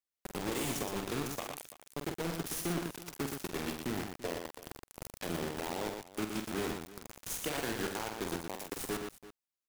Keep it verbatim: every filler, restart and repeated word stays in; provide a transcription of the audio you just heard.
Louise on the inside, like a bunch of suits twisted into human form. And the long, dirty room scattered your eyes across the surface.